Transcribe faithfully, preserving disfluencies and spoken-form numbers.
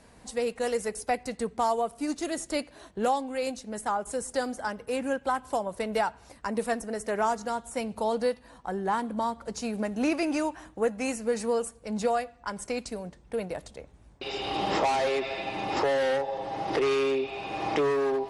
vehicle is expected to power futuristic long-range missile systems and aerial platform of India. And Defence Minister Rajnath Singh called it a landmark achievement. Leaving you with these visuals. Enjoy and stay tuned to India Today. Five, four, three, two,